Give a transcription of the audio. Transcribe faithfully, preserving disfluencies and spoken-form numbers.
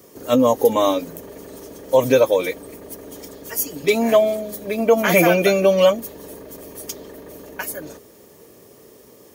ano ako mag-order ako ulit. Ah, sige. Ding-dong, ding-dong, ding-dong, ding-dong lang. Asan ba?